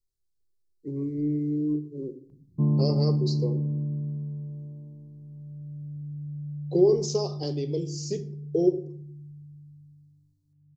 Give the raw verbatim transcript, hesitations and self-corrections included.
हम्म, हाँ हाँ पूछता हूँ। कौन सा एनिमल सिप ऑफ